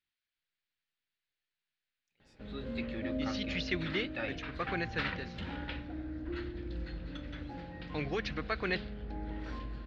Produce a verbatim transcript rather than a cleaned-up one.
Et si tu sais où il est, bah, tu peux pas connaître sa vitesse. En gros, tu peux pas connaître